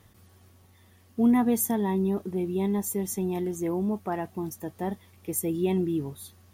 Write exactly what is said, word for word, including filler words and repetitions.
Una vez al año debían hacer señales de humo para constatar que seguían vivos.